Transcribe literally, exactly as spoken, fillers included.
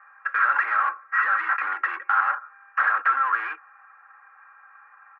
vingt et un, service limité à Saint-Honoré.